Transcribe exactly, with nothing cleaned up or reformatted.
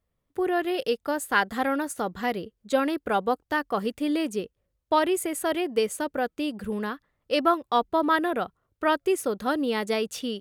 ପୁରରେ ଏକ ସାଧାରଣ ସଭାରେ ଜଣେ ପ୍ରବକ୍ତା କହିଥିଲେ ଯେ, ପରିଶେଷରେ ଦେଶ ପ୍ରତି ଘୃଣା ଏବଂ ଅପମାନର ପ୍ରତିଶୋଧ ନିଆଯାଇଛି ।